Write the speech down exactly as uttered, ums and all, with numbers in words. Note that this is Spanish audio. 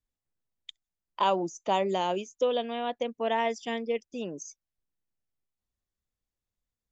A buscarla. ¿Ha visto la nueva temporada de Stranger Things?